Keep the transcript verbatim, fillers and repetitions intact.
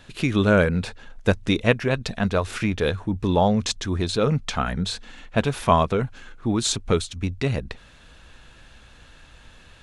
he learned that the Edred and Elfrida who belonged to his own times had a father who was supposed to be dead.